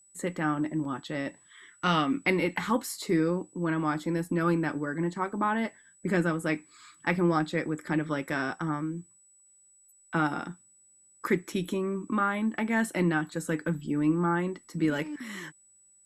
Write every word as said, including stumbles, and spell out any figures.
sit down and watch it. Um, and it helps too when I'm watching this, knowing that we're going to talk about it, because I was like, I can watch it with kind of like a, um, uh, critiquing mind, I guess, and not just like a viewing mind to be like,